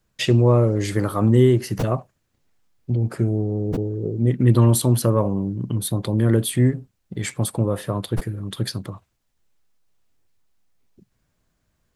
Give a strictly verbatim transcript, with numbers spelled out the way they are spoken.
chez moi, euh, je vais le ramener, et cetera. Donc, euh, mais, mais dans l'ensemble, ça va, on, on s'entend bien là-dessus et je pense qu'on va faire un truc, un truc sympa.